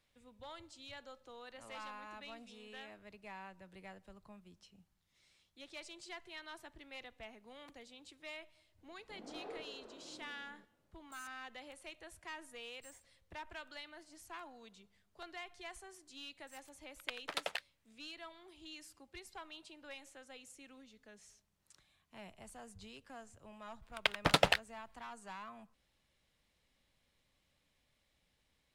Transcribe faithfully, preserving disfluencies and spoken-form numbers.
Bom dia, doutora. Olá, seja muito bem-vinda. Bom dia, obrigada. Obrigada pelo convite. E aqui a gente já tem a nossa primeira pergunta. A gente vê muita dica aí de chá, pomada, receitas caseiras para problemas de saúde. Quando é que essas dicas, essas receitas viram um risco, principalmente em doenças aí cirúrgicas? É, essas dicas, o maior problema delas é atrasar um